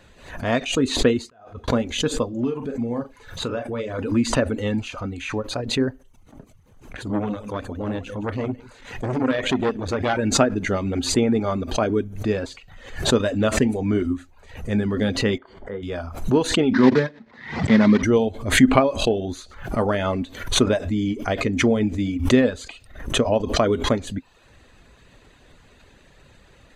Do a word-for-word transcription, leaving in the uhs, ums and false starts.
I actually spaced out the planks just a little bit more, so that way I would at least have an inch on these short sides here, because we want like a one inch overhang. And then what I actually did was I got inside the drum and I'm standing on the plywood disc so that nothing will move. And then we're going to take a uh, little skinny drill bit, and I'm going to drill a few pilot holes around so that the I can join the disc to all the plywood planks.